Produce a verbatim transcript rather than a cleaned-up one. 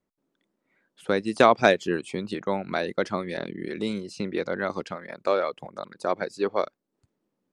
随机交配指群体中每一个成员与另一性别的任何成员都有同等的交配机会。